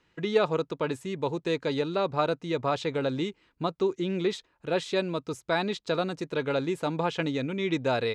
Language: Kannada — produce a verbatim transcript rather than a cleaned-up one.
ಒಡಿಯಾ ಹೊರತುಪಡಿಸಿ ಬಹುತೇಕ ಎಲ್ಲಾ ಭಾರತೀಯ ಭಾಷೆಗಳಲ್ಲಿ ಮತ್ತು ಇಂಗ್ಲಿಷ್, ರಷ್ಯನ್ ಮತ್ತು ಸ್ಪ್ಯಾನಿಷ್ ಚಲನಚಿತ್ರಗಳಲ್ಲಿ ಸಂಭಾಷಣೆಯನ್ನು ನೀಡಿದ್ದಾರೆ.